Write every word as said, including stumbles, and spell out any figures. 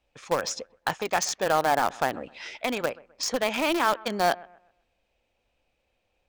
forest. I think I spit all that out finally. Anyway, so they hang out in the